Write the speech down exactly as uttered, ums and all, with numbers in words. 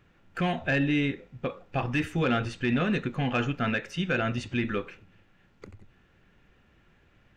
quand elle est, par défaut, elle a un display none, et que quand on rajoute un active, elle a un display block.